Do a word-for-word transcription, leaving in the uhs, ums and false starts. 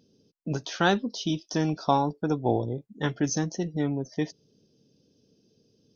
The tribal chieftain called for the boy and presented him with fifty.